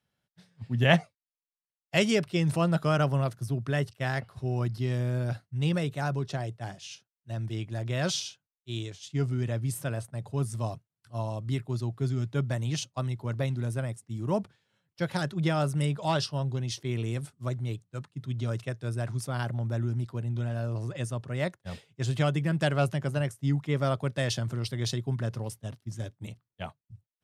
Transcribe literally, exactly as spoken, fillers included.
Ugye? Egyébként vannak arra vonatkozó pletykák, hogy némelyik elbocsátás nem végleges, és jövőre vissza lesznek hozva a birkózók közül többen is, amikor beindul az em iksz té Europe, csak hát ugye az még alsó hangon is fél év, vagy még több, ki tudja, hogy kétezer-huszonhármon belül mikor indul el ez a projekt, ja. És hogyha addig nem terveznek az en iksz té u ká-vel, akkor teljesen fölösleges egy komplet rostert fizetni. Ja.